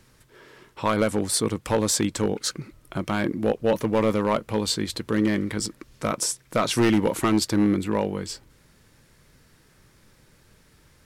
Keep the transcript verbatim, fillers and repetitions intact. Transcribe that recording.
high-level sort of policy talks about what what the what are the right policies to bring in, because that's that's really what Frans Timmermans' role is.